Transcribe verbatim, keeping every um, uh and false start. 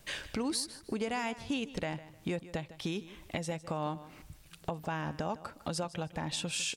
Plusz ugye rá egy hétre jöttek ki ezek a, a vádak, a zaklatásos